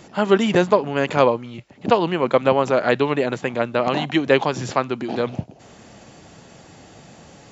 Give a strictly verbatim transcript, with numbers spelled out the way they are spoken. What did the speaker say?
!huh! really? He doesn't talk to Mecha about me. He talk to me about Gundam once. I I don't really understand Gundam. I only build them cause it's fun to build them.